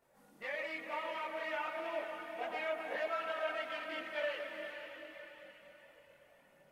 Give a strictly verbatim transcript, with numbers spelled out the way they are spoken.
ਜਿਹੜੀ ਕੌਮ ਆਪਣੇ ਆਪ ਨੂੰ ਵੱਡੇ ਸੇਵਾ